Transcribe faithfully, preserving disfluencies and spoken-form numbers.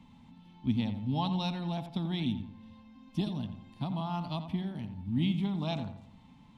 We have one letter left to read. Dylan, come on up here and read your letter.